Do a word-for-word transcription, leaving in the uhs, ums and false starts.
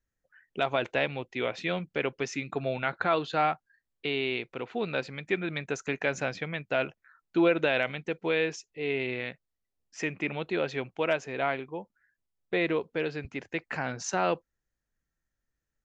la falta de motivación, pero pues sin como una causa eh, profunda, ¿sí me entiendes? Mientras que el cansancio mental, tú verdaderamente puedes eh, sentir motivación por hacer algo, pero, pero sentirte cansado